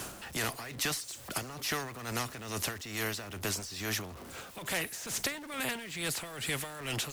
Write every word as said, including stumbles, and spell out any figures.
You know, I just, I'm not sure we're going to knock another thirty years out of business as usual. Okay, Sustainable Energy Authority of Ireland has